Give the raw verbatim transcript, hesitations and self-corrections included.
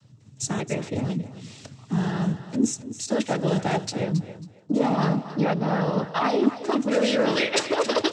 So I think, um, so I go back to, yeah, yeah, no, I completely